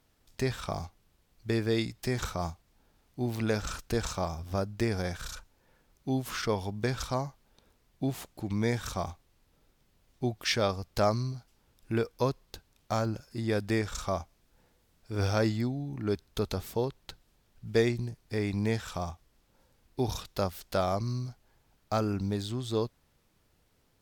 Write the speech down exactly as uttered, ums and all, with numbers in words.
תך בביתך, ובלכתך בדרך, ובשוכבך ובקומך, וקשרתם לאות על ידיך, והיו לטוטפות בין עיניך, וכתבתם על מזוזות